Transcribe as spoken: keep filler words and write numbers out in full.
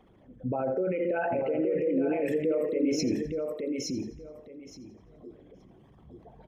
Bartoletta attended the University of Tennessee.